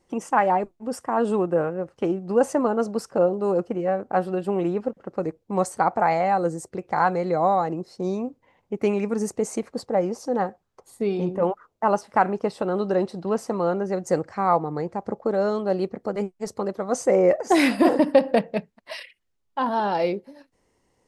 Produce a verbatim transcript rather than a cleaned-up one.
que ensaiar e buscar ajuda. Eu fiquei duas semanas buscando, eu queria a ajuda de um livro para poder mostrar para elas, explicar melhor, enfim. E tem livros específicos para isso, né? Sim. Então, elas ficaram me questionando durante duas semanas e eu dizendo, calma, a mãe tá procurando ali para poder responder para vocês. Ai.